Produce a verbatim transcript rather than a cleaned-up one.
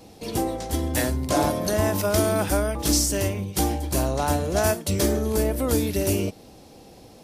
And I never heard you say that I loved you every day.